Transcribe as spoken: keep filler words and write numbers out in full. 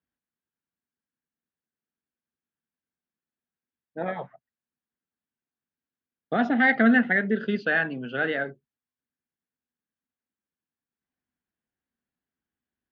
آه. وأحسن حاجة كمان إن الحاجات دي رخيصة يعني مش غالية أوي.